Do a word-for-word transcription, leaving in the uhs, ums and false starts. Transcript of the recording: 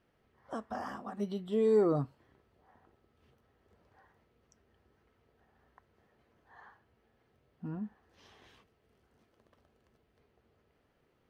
Papa, what did you do? Hmm?